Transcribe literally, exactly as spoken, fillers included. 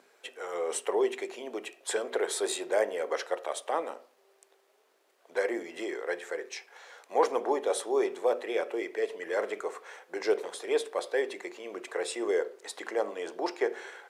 строить какие-нибудь центры созидания Башкортостана, дарю идею, Ради Фаридович, можно будет освоить два-три, а то и пять миллиардиков бюджетных средств, поставить и какие-нибудь красивые стеклянные избушки